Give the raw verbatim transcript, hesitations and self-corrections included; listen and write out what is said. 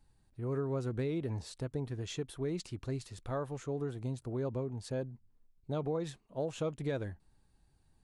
The order was obeyed, and stepping to the ship's waist, he placed his powerful shoulders against the whaleboat and said, "Now, boys, all shove together."